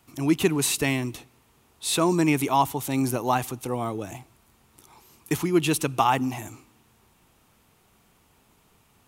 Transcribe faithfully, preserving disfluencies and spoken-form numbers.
and we could withstand so many of the awful things that life would throw our way if we would just abide in him.